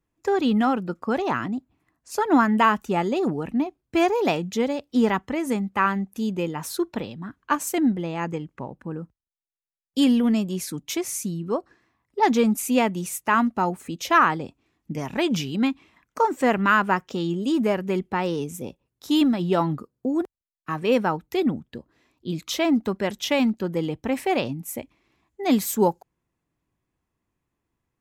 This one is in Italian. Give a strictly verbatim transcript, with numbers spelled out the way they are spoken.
elettori nordcoreani sono andati alle urne per eleggere i rappresentanti della Suprema Assemblea del Popolo. Il lunedì successivo, l'agenzia di stampa ufficiale del regime confermava che il leader del paese, Kim Jong-un, aveva ottenuto il cento per cento delle preferenze nel suo